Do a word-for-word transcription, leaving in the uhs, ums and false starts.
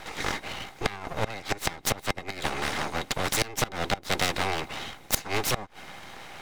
那我也很少做这个内容的，我我今天做的我都觉得跟我常做